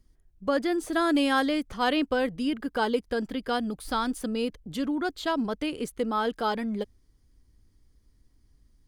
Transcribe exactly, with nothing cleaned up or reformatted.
बजन स्हारने आह्‌ले थाह्‌रें पर दीर्घकालिक तंत्रिका नुकसान समेत जरूरत शा मते इस्तेमाल कारण लक्ष